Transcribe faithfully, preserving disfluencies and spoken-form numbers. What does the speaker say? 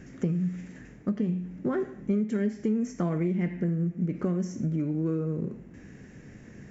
thing. Okay, what interesting story happened because you were